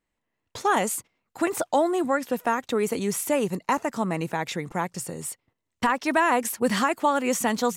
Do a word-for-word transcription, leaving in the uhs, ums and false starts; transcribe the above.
Plus, Quince only works with factories that use safe and ethical manufacturing practices. Pack your bags with high-quality essentials